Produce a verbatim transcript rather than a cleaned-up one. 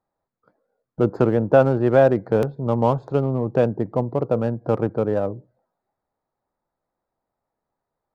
Les sargantanes ibèriques no mostren un autèntic comportament territorial.